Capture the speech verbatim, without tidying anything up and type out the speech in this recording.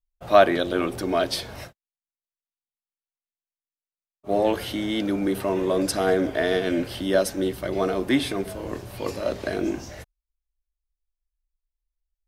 party a little too much. Well, he knew me from a long time, and he asked me if I want to audition for, for that. And